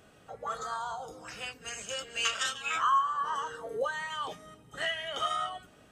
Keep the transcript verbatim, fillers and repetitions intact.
Hello, hit me, hit me, and I will be home.